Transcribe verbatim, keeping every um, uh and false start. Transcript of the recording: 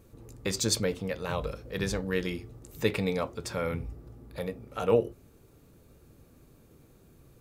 It's just making it louder. It isn't really thickening up the tone and it, at all.